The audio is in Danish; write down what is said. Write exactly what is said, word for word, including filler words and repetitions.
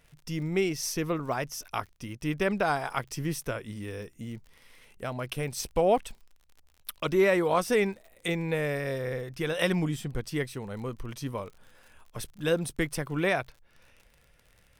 de mest civil rights-agtige. Det er dem, der er aktivister i, i, i amerikansk sport. Og det er jo også en... en øh, de har lavet alle mulige sympatiaktioner imod politivold. Og lavet dem spektakulært.